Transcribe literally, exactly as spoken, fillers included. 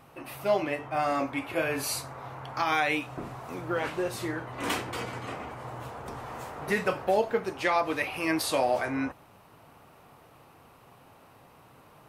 and film it um, because I, let me grab this here, did the bulk of the job with a handsaw, and